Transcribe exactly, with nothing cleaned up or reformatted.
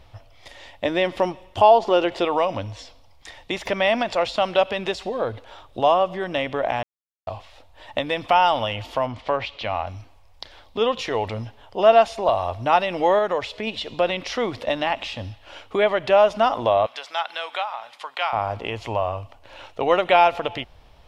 And then from Paul's letter to the Romans, these commandments are summed up in this word: love your neighbor as yourself. And then finally from First John, little children, let us love, not in word or speech, but in truth and action. Whoever does not love does not know God, for God is love. The word of God for the people.